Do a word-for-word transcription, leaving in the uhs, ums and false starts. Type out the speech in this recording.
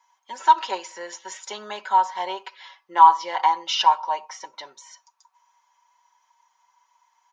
In some cases, the sting may cause headache, nausea, and shock-like symptoms.